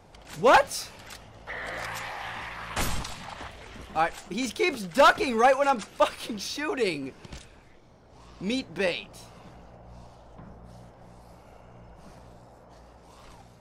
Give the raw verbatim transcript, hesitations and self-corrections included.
What? Alright, he keeps ducking right when I'm fucking shooting. Meat bait.